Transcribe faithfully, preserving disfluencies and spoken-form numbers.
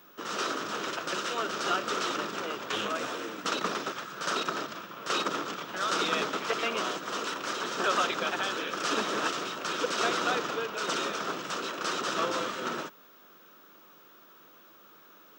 just want to dive into the pit right here. Turn on the edge. Dang it. I like that. Nice, nice, good, no, yeah. Oh, my God.